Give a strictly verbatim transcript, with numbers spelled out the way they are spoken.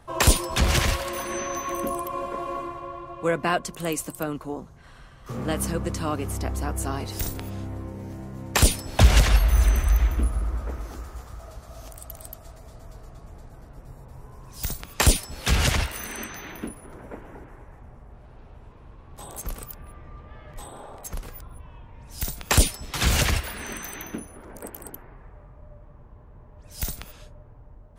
We're about to place the phone call. Let's hope the target steps outside.